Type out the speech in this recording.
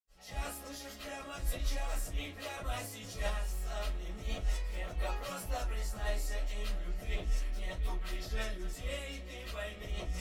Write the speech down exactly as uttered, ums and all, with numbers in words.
Сейчас слышишь прямо сейчас и прямо сейчас обними крепко, просто признайся им в любви. Нету ближе людей, ты пойми.